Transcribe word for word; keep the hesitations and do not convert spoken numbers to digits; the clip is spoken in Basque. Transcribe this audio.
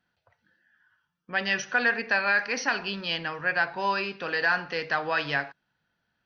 Baina euskal herritarrak ez al ginen aurrerakoi, tolerante eta guayak?